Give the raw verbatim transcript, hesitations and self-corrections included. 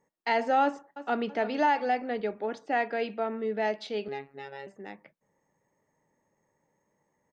Ez az, amit a világ legnagyobb országaiban műveltségnek neveznek.